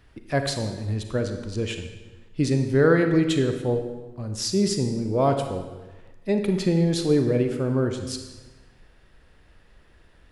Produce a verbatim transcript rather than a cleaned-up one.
excellent in his present position. He's invariably cheerful, unceasingly watchful, and continuously ready for emergency.